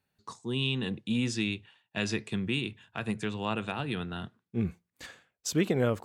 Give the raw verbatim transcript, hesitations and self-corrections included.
clean and easy as it can be. I think there's a lot of value in that. Mm. Speaking of